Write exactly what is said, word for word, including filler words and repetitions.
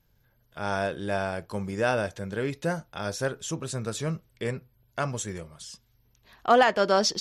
a la convidada a esta entrevista a hacer su presentación en ambos idiomas. Hola a todos,